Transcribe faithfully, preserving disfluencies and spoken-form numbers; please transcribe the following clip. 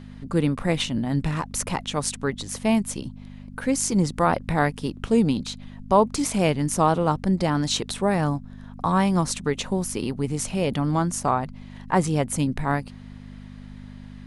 good impression and perhaps catch Osterbridge's fancy, Chris, in his bright parakeet plumage, bobbed his head and sidled up and down the ship's rail, eyeing Osterbridge Horsey with his head on one side, as he had seen Parakeet